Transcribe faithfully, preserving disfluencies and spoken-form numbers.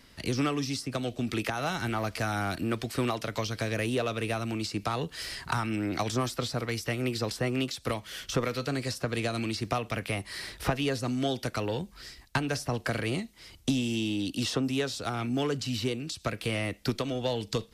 És una logística molt complicada en la que no puc fer una altra cosa que agrair a la brigada municipal, um, als nostres serveis tècnics, als tècnics, però sobretot en aquesta brigada municipal, perquè fa dies de molta calor, han d'estar al carrer i, i són dies uh, molt exigents perquè tothom ho vol tot